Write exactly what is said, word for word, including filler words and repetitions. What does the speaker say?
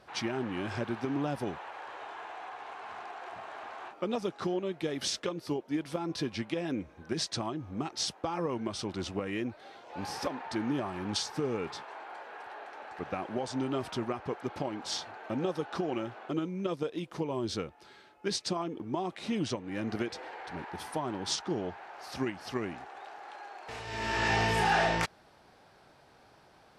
Gianya headed them level. Another corner gave Scunthorpe the advantage again. This time, Matt Sparrow muscled his way in and thumped in the Irons' third. But that wasn't enough to wrap up the points. Another corner and another equaliser. This time, Mark Hughes on the end of it to make the final score three three.